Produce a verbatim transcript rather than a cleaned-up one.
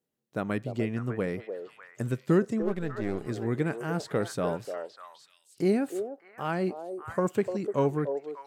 that might be getting in the way. And the third thing we're going to do is we're going to ask ourselves, if I perfectly over